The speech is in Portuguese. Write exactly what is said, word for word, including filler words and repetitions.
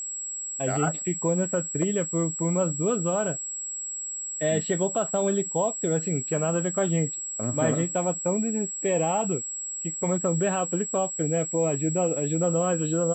A gente Cara, ficou nessa trilha por, por umas duas horas. É, chegou a passar um helicóptero, assim, não tinha nada a ver com a gente. Mas a aham. gente tava tão desesperado que começamos a berrar pro helicóptero, né? Pô, ajuda, ajuda nós, ajuda nós.